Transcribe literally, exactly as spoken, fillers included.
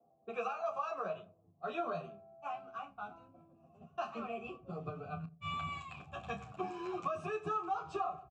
Because I don't know if I'm ready. Are you ready? I'm, I'm about to. I'm ready. No, but I'm... Masita Napcha!